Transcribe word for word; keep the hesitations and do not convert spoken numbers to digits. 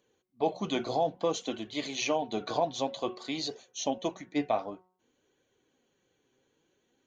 Beaucoup de grands postes de dirigeants de grandes entreprises sont occupés par eux.